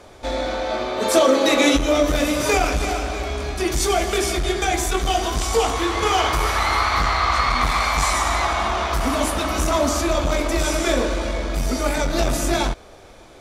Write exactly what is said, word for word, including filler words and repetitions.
I told him, nigga, you already done. Detroit, Michigan, make some motherfucking noise. We gon' split this whole shit up right there in the middle. We gon' have left side.